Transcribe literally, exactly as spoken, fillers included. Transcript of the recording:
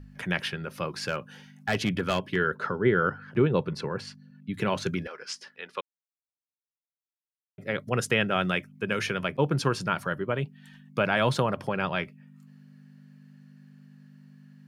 connection to folks. So as you develop your career doing open source, you can also be noticed. And folks, I want to stand on like the notion of like open source is not for everybody, but I also want to point out like